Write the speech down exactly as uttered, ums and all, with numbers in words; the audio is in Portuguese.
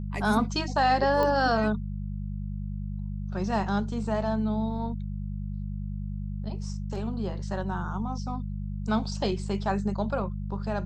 A Disney Antes comprou, era. né? Pois é, antes era no. Nem sei onde era, se era na Amazon. Não sei, sei que a Disney comprou, porque era